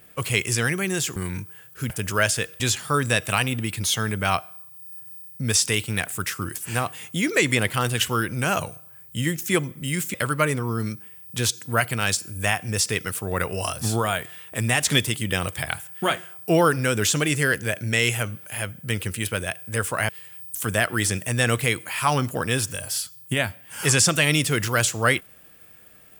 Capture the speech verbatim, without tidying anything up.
okay, is there anybody in this room who'd address it, just heard that, that I need to be concerned about mistaking that for truth? Now, you may be in a context where no, you feel, you feel everybody in the room just recognized that misstatement for what it was. Right. And that's going to take you down a path. Right. Or no, there's somebody here that may have, have been confused by that. Therefore, I have, for that reason. And then, okay, how important is this? Yeah. Is this something I need to address right